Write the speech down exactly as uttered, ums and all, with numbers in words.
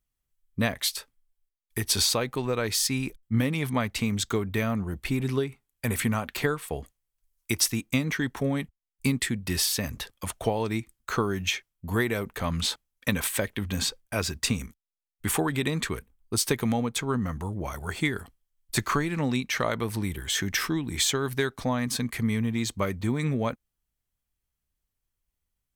Next, it's a cycle that I see many of my teams go down repeatedly, and if you're not careful, it's the entry point into descent of quality, courage, great outcomes, and effectiveness as a team. Before we get into it, let's take a moment to remember why we're here. To create an elite tribe of leaders who truly serve their clients and communities by doing what